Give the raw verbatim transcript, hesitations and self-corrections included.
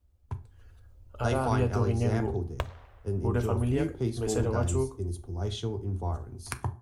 Arabiatu ginegu, gure familiak bezero batzuk